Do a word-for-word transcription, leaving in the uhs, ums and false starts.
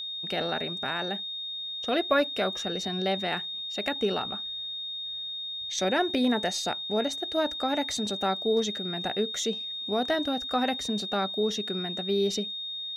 kellarin päälle. Se oli poikkeuksellisen leveä sekä tilava. Sodan piinatessa vuodesta tuhatkahdeksansataakuusikymmentäyksi vuoteen tuhatkahdeksansataakuusikymmentäviisi